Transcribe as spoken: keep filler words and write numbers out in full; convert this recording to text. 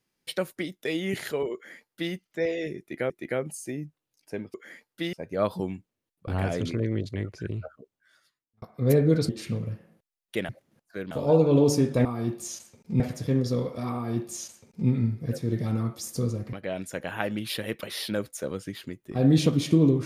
Stoff bitte einkommen, bitte, die, die ganze Zeit. Jetzt haben wir gesagt, ja komm. Nein, so schlimm ist es nicht gewesen. Wer würde das mitschnurren? Genau. Von allen, die hören, denken, ah, jetzt merkt sich immer so, ah, jetzt, mm, jetzt würde ich gerne noch etwas zu sagen. Ich würde gerne sagen, hey Mischa, hey, bei Schnauze, was ist mit dir? Hey Mischa, bist du lustig?